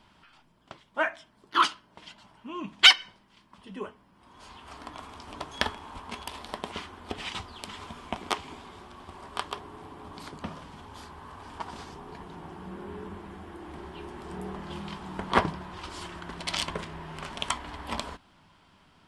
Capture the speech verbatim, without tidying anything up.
What? Hmm. What you doing?